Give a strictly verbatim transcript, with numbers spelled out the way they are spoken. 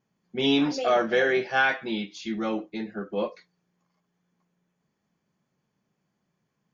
Memes are very hackneyed, she wrote in her book.